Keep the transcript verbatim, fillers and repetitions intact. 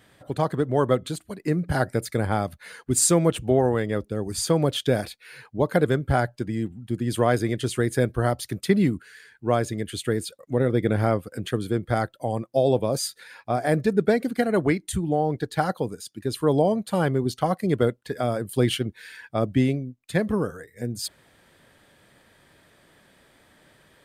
We'll talk a bit more about just what impact that's going to have with so much borrowing out there, with so much debt. What kind of impact do, the, do these rising interest rates and perhaps continue rising interest rates, what are they going to have in terms of impact on all of us? Uh, and did the Bank of Canada wait too long to tackle this? Because for a long time, it was talking about uh, inflation uh, being temporary. And